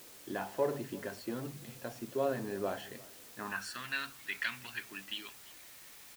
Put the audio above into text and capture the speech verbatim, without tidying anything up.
La fortificación está situada en el valle, en una zona de campos de cultivo.